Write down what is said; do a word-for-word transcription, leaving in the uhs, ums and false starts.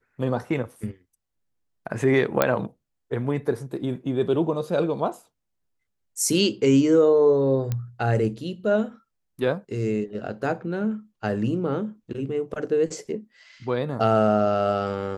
me imagino. Mm. Así que, bueno, es muy interesante. ¿Y, y de Perú conoces algo más? Sí, he ido a Arequipa, ¿Ya? eh, a Tacna, a Lima, Lima un par de veces, Buena.